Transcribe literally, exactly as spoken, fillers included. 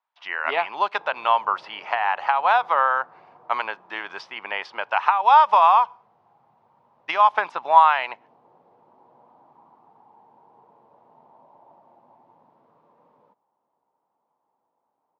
year. I yeah. mean, look at the numbers he had. However, I'm going to do the Stephen A. Smith. However, the offensive line